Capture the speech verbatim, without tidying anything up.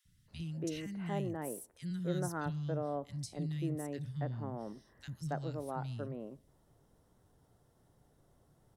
being, being ten, ten nights in the, in the hospital and two, and two nights, nights at home. That was, that was a lot for me.